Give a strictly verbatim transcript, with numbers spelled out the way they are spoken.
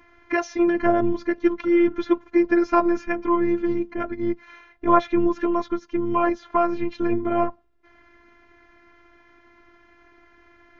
Que assim, né, cara, a música é aquilo que... Por isso que eu fiquei interessado nesse retrowave aí, cara. E eu acho que a música é uma das coisas que mais faz a gente lembrar